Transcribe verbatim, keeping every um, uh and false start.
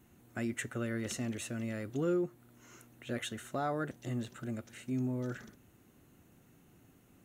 my Utricularia sandersonii blue, which is actually flowered and is putting up a few more